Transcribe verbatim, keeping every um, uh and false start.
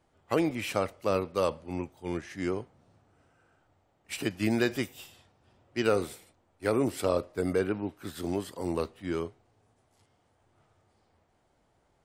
hangi şartlarda bunu konuşuyor? İşte dinledik. Biraz yarım saatten beri bu kızımız anlatıyor.